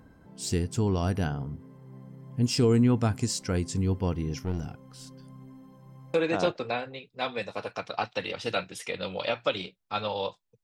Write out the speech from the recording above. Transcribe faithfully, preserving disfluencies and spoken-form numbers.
Sit or lie down, ensuring your back is straight and your body is relaxed. それでちょっと何人、何名の方かと会ったりはしてたんですけれども、やっぱりあの